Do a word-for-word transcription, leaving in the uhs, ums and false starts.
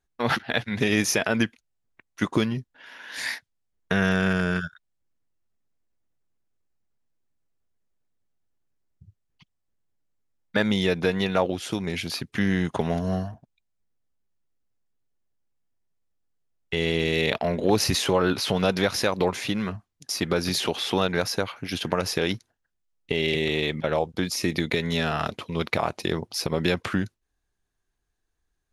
Ouais, mais c'est un des plus connus. Euh, Même il y a Daniel Larousseau, mais je sais plus comment. Et en gros, c'est sur l- son adversaire dans le film. C'est basé sur son adversaire, justement la série. Et bah, leur but, c'est de gagner un tournoi de karaté. Bon, ça m'a bien plu.